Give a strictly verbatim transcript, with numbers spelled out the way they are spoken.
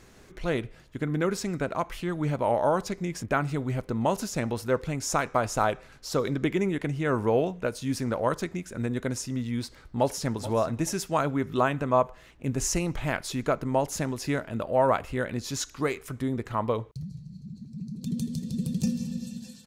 played, you're going to be noticing that up here we have our aura techniques, and down here we have the multi-samples. They're playing side by side. So in the beginning, you're going to hear a roll that's using the aura techniques, and then you're going to see me use multi-samples as well. And this is why we've lined them up in the same patch. So you got the multi-samples here and the aura right here, and it's just great for doing the combo.